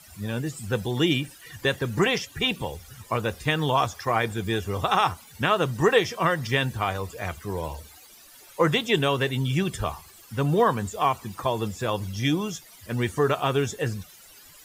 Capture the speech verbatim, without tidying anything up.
You know, this is the belief that the British people are the ten lost tribes of Israel. Ah, now the British aren't Gentiles after all. Or did you know that in Utah, the Mormons often call themselves Jews and refer to others as